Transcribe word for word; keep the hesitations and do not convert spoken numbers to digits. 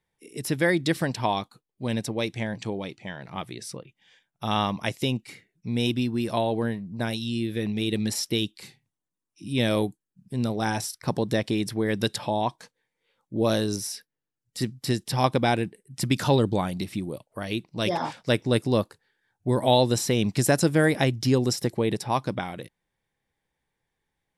it's a very different talk when it's a white parent to a white parent, obviously. Um, I think maybe we all were naive and made a mistake, you know, in the last couple decades where the talk was to to talk about it, to be colorblind, if you will, right? Like, yeah. like, like, look, we're all the same, because that's a very idealistic way to talk about it.